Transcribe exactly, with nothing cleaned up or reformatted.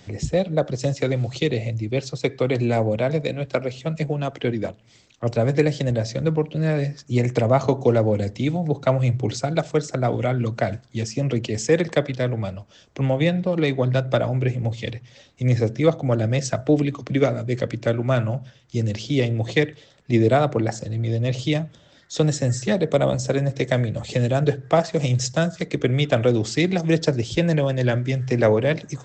La presencia de mujeres en diversos sectores laborales de nuestra región es una prioridad. A través de la generación de oportunidades y el trabajo colaborativo buscamos impulsar la fuerza laboral local y así enriquecer el capital humano, promoviendo la igualdad para hombres y mujeres. Iniciativas como la Mesa Público-Privada de Capital Humano y Energía y Mujer, liderada por la Seremi de Energía, son esenciales para avanzar en este camino, generando espacios e instancias que permitan reducir las brechas de género en el ambiente laboral y